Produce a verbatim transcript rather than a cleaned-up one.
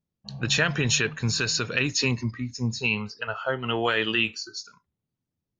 The championship consists of eighteen competing teams in a home-and-away league system.